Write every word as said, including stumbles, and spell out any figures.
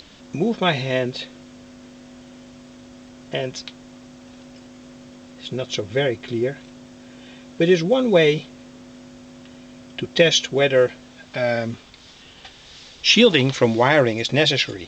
move my hand, and it's not so very clear, but it's one way to test whether um, shielding from wiring is necessary.